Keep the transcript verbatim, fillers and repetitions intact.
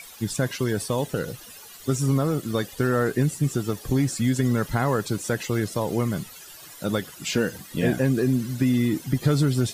you sexually assault her. This is another, like, there are instances of police using their power to sexually assault women. Uh, like, sure, yeah. And, and, and the, because there's this